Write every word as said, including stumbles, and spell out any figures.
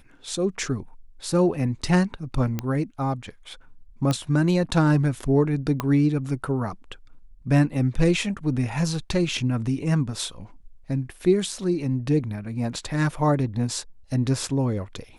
so true, so intent upon great objects, must many a time have thwarted the greed of the corrupt, been impatient with the hesitation of the imbecile, and fiercely indignant against half-heartedness and disloyalty.